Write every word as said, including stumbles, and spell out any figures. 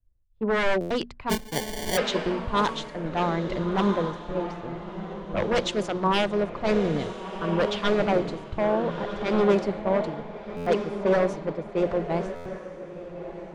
He wore a white cassock, which had been patched and darned in numberless places, but which was a marvel of cleanliness, and which hung about his tall, attenuated body like the sails of a disabled vessel.